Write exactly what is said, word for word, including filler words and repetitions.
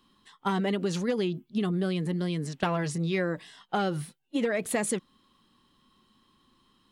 Um, and it was really, you know, millions and millions of dollars a year of either excessive